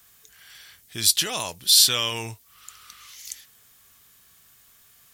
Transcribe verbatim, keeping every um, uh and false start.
his job. So